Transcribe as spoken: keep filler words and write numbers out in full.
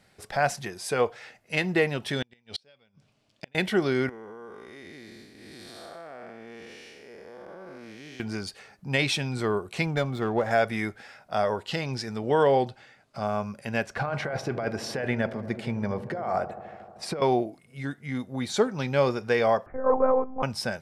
passages. So in Daniel two and Daniel seven, an interlude is nations or kingdoms or what have you, uh, or kings in the world, um, and that's contrasted by the setting up of the kingdom of God. So you you we certainly know that they are parallel in one sense.